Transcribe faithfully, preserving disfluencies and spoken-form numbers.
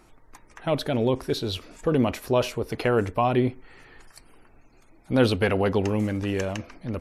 how it's going to look. This is pretty much flush with the carriage body, and there's a bit of wiggle room in the uh, in the